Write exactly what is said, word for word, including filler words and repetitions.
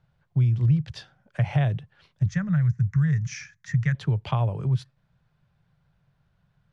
we leaped ahead. And Gemini was the bridge to get to Apollo. It was